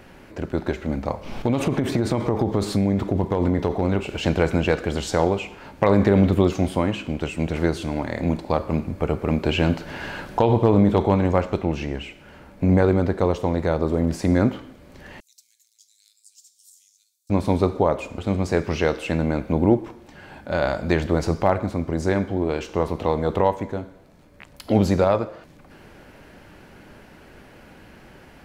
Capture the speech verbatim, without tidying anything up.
terapêutica experimental. O nosso grupo de investigação preocupa-se muito com o papel da mitocôndria, as centrais energéticas das células, para além de ter muitas outras funções, que muitas, muitas vezes não é muito claro para, para, para muita gente. Qual é o papel da mitocôndria em várias patologias, nomeadamente aquelas que estão ligadas ao envelhecimento, não são os adequados. Mas temos uma série de projetos em andamento no grupo, desde a doença de Parkinson, por exemplo, a esclerose lateral amiotrófica, obesidade.